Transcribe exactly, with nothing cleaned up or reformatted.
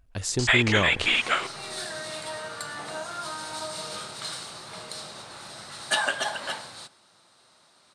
I simply know.